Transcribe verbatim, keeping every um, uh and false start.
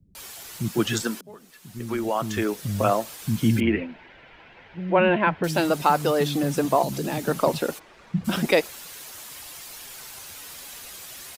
which is important if we want to, well, keep eating. One and a half percent of the population is involved in agriculture. Okay.